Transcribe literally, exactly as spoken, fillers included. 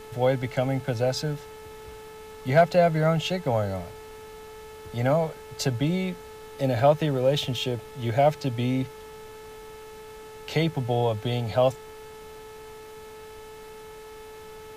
avoid becoming possessive, you have to have your own shit going on. You know, to be in a healthy relationship, you have to be capable of being healthy.